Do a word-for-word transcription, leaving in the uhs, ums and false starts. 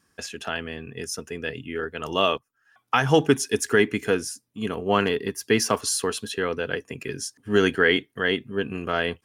invest your time in is something that you're going to love. I hope it's it's great because, you know, one, it, it's based off a source material that I think is really great, right? Written by